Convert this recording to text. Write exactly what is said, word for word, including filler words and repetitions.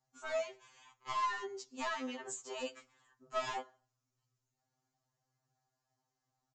right? And yeah, I made a mistake, but